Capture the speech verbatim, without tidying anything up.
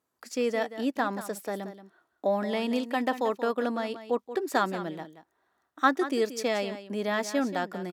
ചെയ്ത ഈ താമസസ്ഥലം ഓൺലൈനിൽ കണ്ട ഫോട്ടോകളുമായി ഒട്ടും സാമ്യമല്ല. അത് തീർച്ചയായും നിരാശയുണ്ടാക്കുന്നേ.